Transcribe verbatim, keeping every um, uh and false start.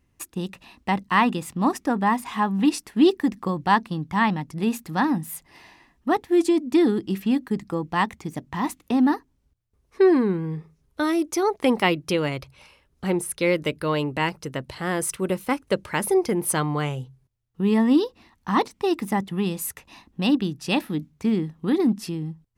but I guess most of us have wished we could go back in time at least once. What would you do if you could go back to the past, Emma? Hmm, I don't think I'd do it. I'm scared that going back to the past would affect the present in some way. Really? I'd take that risk. Maybe Jeff would too, wouldn't you?